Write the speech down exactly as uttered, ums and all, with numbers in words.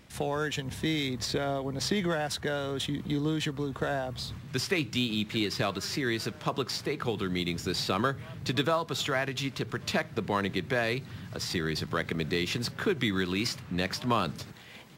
forage and feed. So when the seagrass goes, you, you lose your blue crabs. The state D E P has held a series of public stakeholder meetings this summer to develop a strategy to protect the Barnegat Bay. A series of recommendations could be released next month.